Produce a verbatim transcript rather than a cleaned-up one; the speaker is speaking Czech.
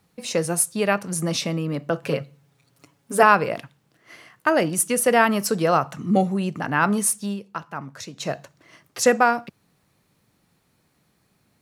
vše zastírat vznešenými plky. Závěr. Ale jistě se dá něco dělat. Mohu jít na náměstí a tam křičet. Třeba